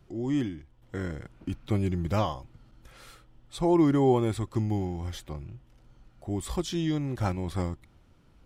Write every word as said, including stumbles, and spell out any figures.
오일에 있던 일입니다. 서울의료원에서 근무하시던 고 서지윤 간호사